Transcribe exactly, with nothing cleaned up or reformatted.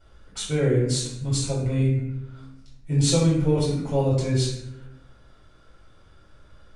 experienced must have been, in some important qualities,